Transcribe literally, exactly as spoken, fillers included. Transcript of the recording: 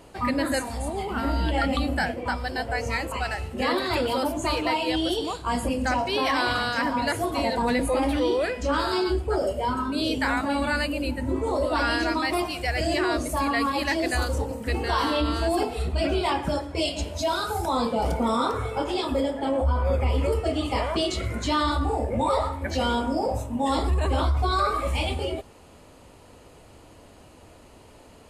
Kena serbu, uh, tadi tak tak pernah tangan sebab nak dia sosik lagi apa semua. Tapi uh, alhamdulillah still boleh control. Uh, ni tak ramai orang lagi ni, tertunggu uh, ramai sikit sekejap lagi. Ha, mesti lagi lah kena kena pergilah ke page jamu mall dot com. Okey, yang belum tahu apakah itu, pergi kat page jamu mall jamu mall dot com and pergi